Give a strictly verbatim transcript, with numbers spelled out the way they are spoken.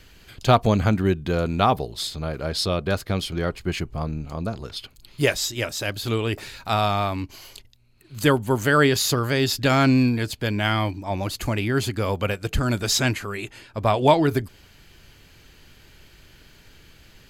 top one hundred uh, novels, and I, I saw Death Comes from the Archbishop on, on that list. Yes, yes, absolutely. Um, there were various surveys done. It's been now almost twenty years ago, but at the turn of the century, about what were the